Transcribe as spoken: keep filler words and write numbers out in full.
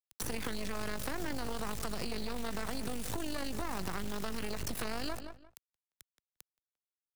تصريحا لجوهرة أن الوضع القضائي اليوم بعيد كل البعد عن مظاهر الاحتفال.